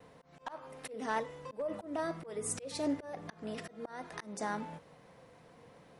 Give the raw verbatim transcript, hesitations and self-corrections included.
अब फिलहाल Golconda police station पर अपनी खिदमत अंजाम